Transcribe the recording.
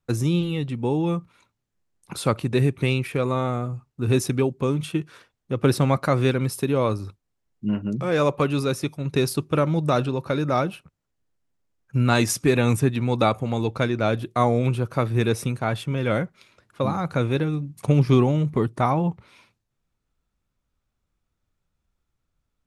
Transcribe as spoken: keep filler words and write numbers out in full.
casinha, de boa. Só que de repente ela recebeu o punch e apareceu uma caveira misteriosa. Uhum. Aí ela pode usar esse contexto pra mudar de localidade, na esperança de mudar pra uma localidade aonde a caveira se encaixe melhor. Falar, ah, a caveira conjurou um portal